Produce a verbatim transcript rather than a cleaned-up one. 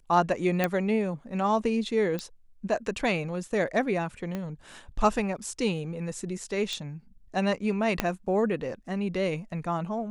Odd that you never knew, in all these years, that the train was there every afternoon, puffing up steam in the city station, and that you might have boarded it any day and gone home.